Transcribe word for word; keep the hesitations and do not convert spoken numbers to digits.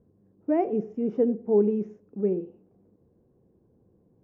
where is Fusionopolis Way?